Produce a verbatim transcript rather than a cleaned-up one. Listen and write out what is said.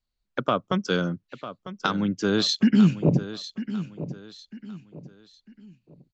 Epá, pronto, é, Epá, pronto, há muitas, há muitas, há muitas, há muitas.